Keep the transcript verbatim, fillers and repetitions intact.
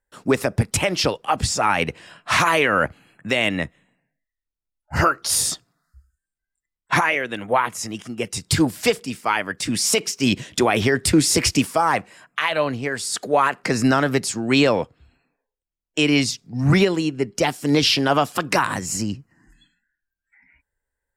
with a potential upside higher than Hurts, higher than Watson. He can get to two fifty-five or two sixty. Do I hear two sixty-five? I don't hear squat because none of it's real. It is really the definition of a Fugazi.